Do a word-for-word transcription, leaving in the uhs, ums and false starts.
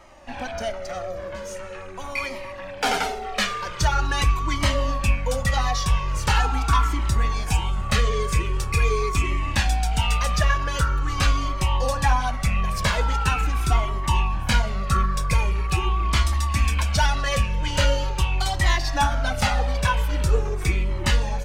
Protectors. Oh yeah. A Jah make we, oh gosh, that's why we have to praise him, praise him, praise him. A Jah make we, oh Lord, that's why we have to thank him, thank him, thank him. A Jah make we, oh gosh, now that's why we have to love him, love